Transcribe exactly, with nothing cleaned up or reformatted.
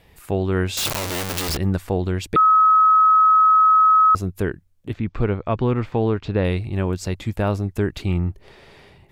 folders, all the images in the folders. If you put an uploaded folder today, you know, it would say two thousand thirteen.